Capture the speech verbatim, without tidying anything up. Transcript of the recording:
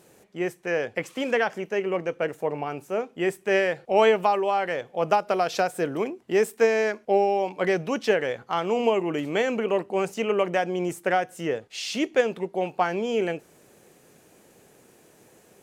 este extinderea criteriilor de performanță, este o evaluare odată la șase luni, este o reducere a numărului membrilor consiliilor de administrație și pentru companiile